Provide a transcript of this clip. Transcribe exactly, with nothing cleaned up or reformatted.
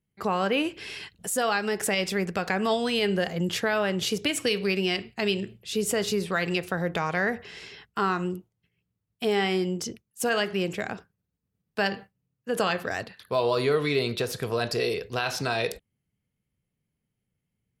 quality. So I'm excited to read the book. I'm only in the intro, and she's basically reading it. I mean, she says she's writing it for her daughter. Um, and so I like the intro, but that's all I've read. Well, while you're reading Jessica Valenti last night,